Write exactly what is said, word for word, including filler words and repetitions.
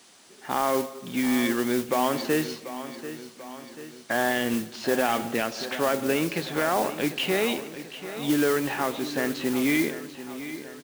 how you remove bounces and set up the unsubscribe link as well. Okay, you learn how to send to new